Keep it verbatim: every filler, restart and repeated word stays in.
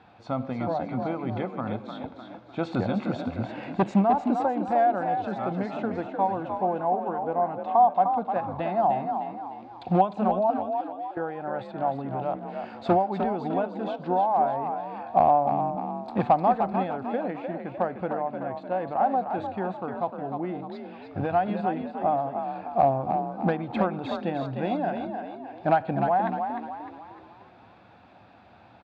something that's right. completely different. It's just as interesting. It's not the same pattern. It's just a mixture of the colors pulling over it. But on the top, I put that down once in a while. Very interesting. I'll leave it up. So what we do is let this dry. Um, if I'm not going to put any other finish, you could probably put it on the next day. But I let this cure for a couple of weeks, and then I usually uh, uh, maybe turn the stem then, and I can whack